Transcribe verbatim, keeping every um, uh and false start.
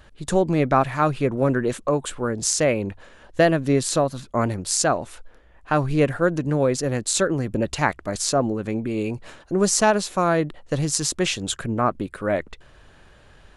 He told me about how he had wondered if Oakes were insane, then of the assault on himself, how he had heard the noise and had certainly been attacked by some living being, and was satisfied that his suspicions could not be correct.